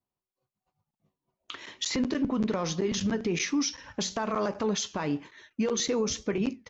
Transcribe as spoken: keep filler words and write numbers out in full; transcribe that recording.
Senten que un tros d'ells mateixos està arrelat a l'espai, i el seu esperit